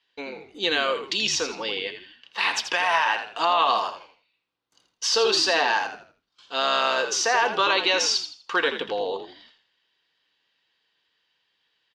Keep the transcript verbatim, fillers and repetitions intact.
you know, decently. That's bad. Oh, so sad. Uh, sad, but I guess predictable.